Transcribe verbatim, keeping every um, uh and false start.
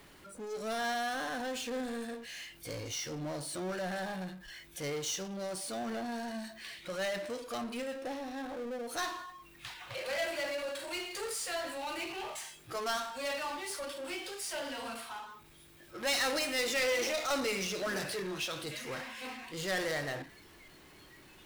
Courage, tes chaumons sont là, tes chaumons sont là, prêts pour quand Dieu parlera. Et voilà, vous l'avez retrouvé toute seule, vous vous rendez compte? Comment? Vous l'avez en plus retrouvé toute seule, le refrain. Ben, ah oui, mais je, je, oh, mais je, on l'a tellement chanté de fois. J'allais à la...